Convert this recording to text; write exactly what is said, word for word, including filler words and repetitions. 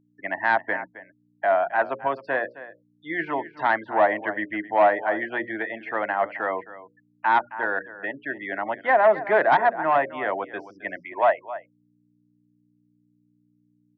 going to happen. Uh, as opposed to usual times where I interview people, I, I usually do the intro and outro after the interview, and I'm like, yeah, that was good. I have no idea what this is going to be like.